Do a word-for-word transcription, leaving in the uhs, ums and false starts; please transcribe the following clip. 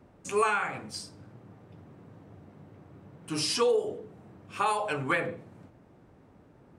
lines to show how and when